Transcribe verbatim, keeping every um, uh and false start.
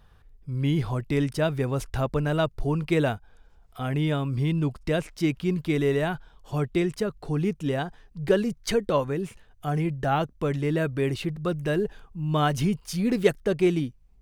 मी हॉटेलच्या व्यवस्थापनाला फोन केला आणि आम्ही नुकत्याच चेक इन केलेल्या हॉटेलच्या खोलीतल्या गलिच्छ टॉवेल्स आणि डाग पडलेल्या बेडशीटबद्दल माझी चीड व्यक्त केली.